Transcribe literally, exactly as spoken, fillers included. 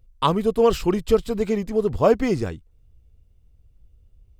আমি তো তোমার শরীরচর্চা দেখে রীতিমতো ভয় পেয়ে যাই।